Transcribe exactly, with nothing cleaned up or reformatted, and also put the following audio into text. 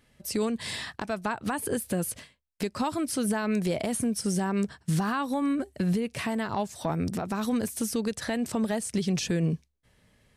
Aber wa- was ist das? Wir kochen zusammen, wir essen zusammen. Warum will keiner aufräumen? Warum ist das so getrennt vom restlichen Schönen?